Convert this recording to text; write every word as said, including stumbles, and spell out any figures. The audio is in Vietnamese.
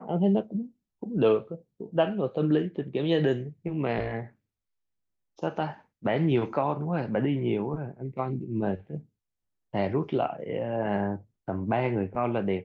anh thấy nó cũng cũng được á, cũng đánh vào tâm lý tình cảm gia đình, nhưng mà sao ta, bả nhiều con quá à, bả đi nhiều quá à, anh coi bị mệt á. Thà rút lại à, tầm ba người con là đẹp.